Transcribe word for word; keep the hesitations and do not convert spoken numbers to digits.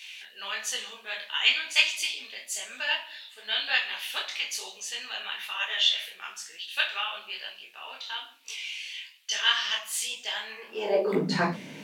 neunzehnhunderteinundsechzig im Dezember von Nürnberg nach Fürth gezogen sind, weil mein Vater Chef im Amtsgericht Fürth war und wir dann gebaut haben. Da hat sie dann ihre Kontakte